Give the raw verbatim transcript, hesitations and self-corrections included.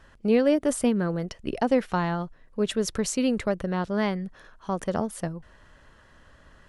Nearly at the same moment, the other file, which was proceeding toward the Madeleine, halted also.